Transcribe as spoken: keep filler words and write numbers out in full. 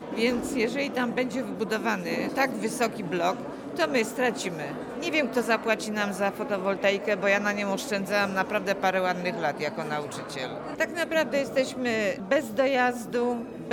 Więc jeżeli tam będzie wybudowany tak wysoki blok, to my stracimy. Nie wiem, kto zapłaci nam za fotowoltaikę, bo ja na nią oszczędzałam naprawdę parę ładnych lat jako nauczyciel. Tak naprawdę jesteśmy bez dojazdu,